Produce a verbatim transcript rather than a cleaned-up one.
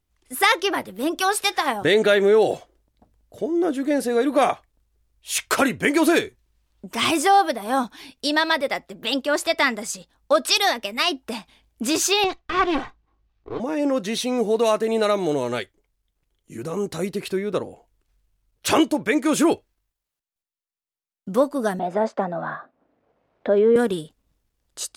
さっきまで勉強してたよ。弁解無用。こんな受験生がいるか。しっかり勉強せえ。大丈夫だよ。今までだって勉強してたんだし、落ちるわけないって自信あるよ。お前の自信ほど当てにならんものはない。油断大敵と言うだろう。ちゃんと勉強しろ。僕が目指したのはというより父